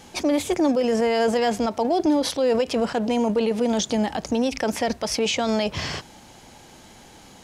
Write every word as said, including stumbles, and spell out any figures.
Мы действительно были завязаны на погодные условия. В эти выходные мы были вынуждены отменить концерт, посвященный